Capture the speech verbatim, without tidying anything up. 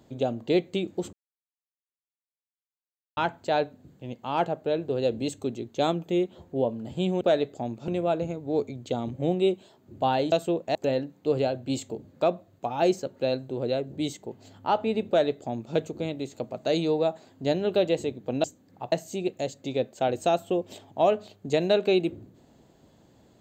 Exam date थी उस आठ चार यानी आठ अप्रैल दो हज़ार बीस को जो एग्ज़ाम थे वो अब नहीं हो, पहले फॉर्म भरने वाले हैं वो एग्ज़ाम होंगे बाईस अप्रैल दो हज़ार बीस को। कब? बाईस अप्रैल दो हज़ार बीस को। आप यदि पहले फॉर्म भर चुके हैं तो इसका पता ही होगा। जनरल का जैसे कि पंद्रह, एस सी एस टी का साढ़े सात सौ और जनरल का यदि